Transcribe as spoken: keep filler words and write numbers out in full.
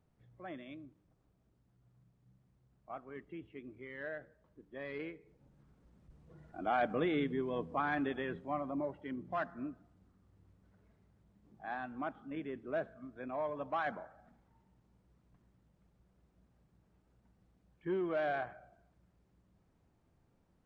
explaining what we're teaching here today, and I believe you will find it is one of the most important and much needed lessons in all of the Bible. To uh,